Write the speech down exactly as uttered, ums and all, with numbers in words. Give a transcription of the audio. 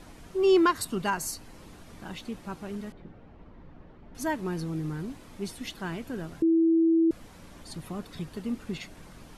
Nie machst du das. Da steht Papa in der Tür. Sag mal, Sohnemann, willst du Streit oder was? Sofort kriegt er den Plüsch.